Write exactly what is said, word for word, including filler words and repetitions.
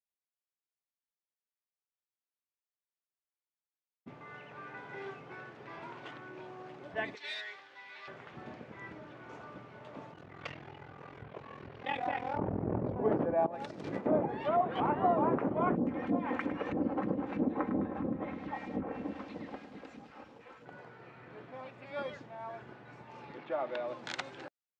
Secondary. Back, back. Squeeze it, Alex. Go, box, box, box. Good job, Alex.